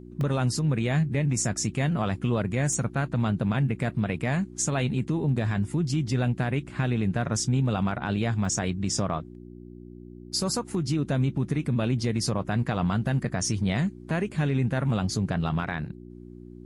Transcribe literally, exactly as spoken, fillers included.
berlangsung meriah dan disaksikan oleh keluarga serta teman-teman dekat mereka. Selain itu, unggahan Fuji jelang Tarik Halilintar resmi melamar Aliyah Mas Said disorot. Sosok Fuji Utami Putri kembali jadi sorotan kala mantan kekasihnya, Tarik Halilintar melangsungkan lamaran.